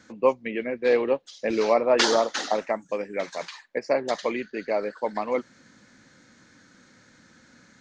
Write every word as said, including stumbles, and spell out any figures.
dos millones de euros en lugar de ayudar al campo de Gibraltar. Esa es la política de Juan Manuel.